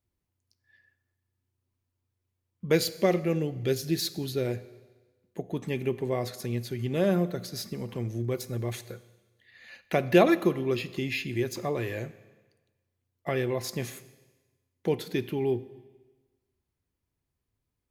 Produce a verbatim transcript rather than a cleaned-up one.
Bez pardonu, bez diskuze. Pokud někdo po vás chce něco jiného, tak se s ním o tom vůbec nebavte. Ta daleko důležitější věc ale je, a je vlastně v podtitulu